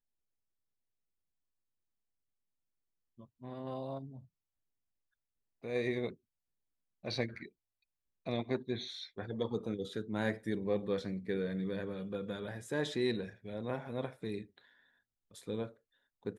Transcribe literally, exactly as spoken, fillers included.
آه. طيب. عشان كده انا ما كنتش بحب اخد سندوتشات معايا كتير برضه، عشان كده يعني ب- ب- ب- بحسها شيله، انا رايح انا رايح فين؟ اصل لك.